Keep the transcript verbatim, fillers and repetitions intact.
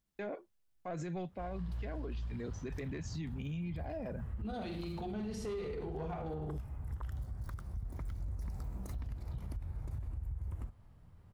fazer voltar do que é hoje, entendeu? Se dependesse de mim, já era. Não, e como ele ser o, o